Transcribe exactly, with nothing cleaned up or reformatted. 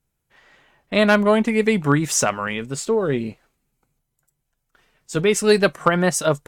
And I'm going to give a brief summary of the story. So basically the premise of